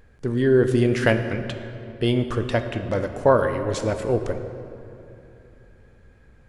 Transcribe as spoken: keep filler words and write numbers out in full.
The rear of the entrapment, being protected by the quarry, was left open.